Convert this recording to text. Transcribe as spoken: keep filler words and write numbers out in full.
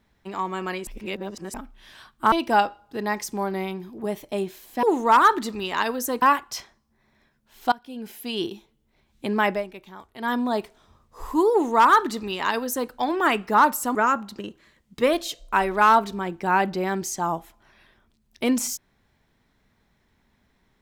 all my money so I can get my business down. I wake up the next morning with a fa- who robbed me. I was like, that fucking fee in my bank account. And I'm like, who robbed me? I was like, oh my God, someone robbed me. Bitch, I robbed my goddamn self. And